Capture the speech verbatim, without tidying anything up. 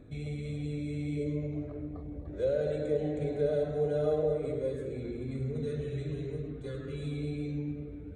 ذلك الكتاب لا ريب فيه هدى للمتقين